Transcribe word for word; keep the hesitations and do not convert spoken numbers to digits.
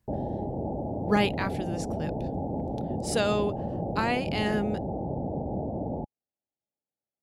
right after this clip. So I am